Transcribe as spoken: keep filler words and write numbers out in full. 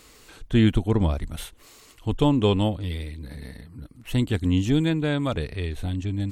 というところもあります。ほとんどの、えー、せんきゅうひゃくにじゅうねんだい生まれ、えー、さんじゅうねん